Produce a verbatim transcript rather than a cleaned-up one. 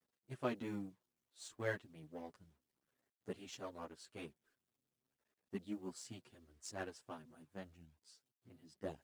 If I do, swear to me, Walton, that he shall not escape, that you will seek him and satisfy my vengeance in his death.